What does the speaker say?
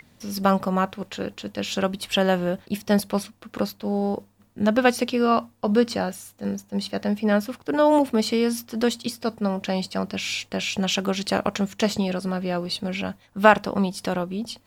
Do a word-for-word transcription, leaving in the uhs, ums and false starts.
z bankomatu, czy, czy też robić przelewy i w ten sposób po prostu nabywać takiego obycia z tym, z tym światem finansów, który, no umówmy się, jest dość istotną częścią też, też naszego życia, o czym wcześniej rozmawiałyśmy, że warto umieć to robić.